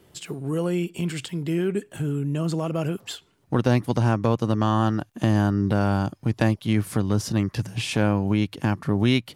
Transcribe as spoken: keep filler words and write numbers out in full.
Just a really interesting dude who knows a lot about hoops. We're thankful to have both of them on, and uh, we thank you for listening to the show week after week.